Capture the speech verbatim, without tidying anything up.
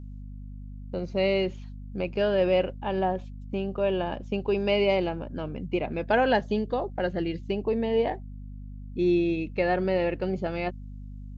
Entonces me quedo de ver a las cinco de la, cinco y media de la, no, mentira, me paro a las cinco para salir cinco y media y quedarme de ver con mis amigas